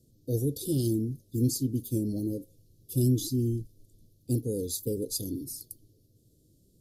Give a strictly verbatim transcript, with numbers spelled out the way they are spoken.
Over time, Yunzi became one of Kangxi Emperor's favorite sons.